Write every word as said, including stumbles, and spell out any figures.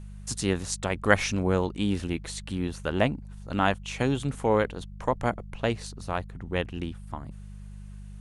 This digression will easily excuse the length, and I have chosen for it as proper a place as I could readily find.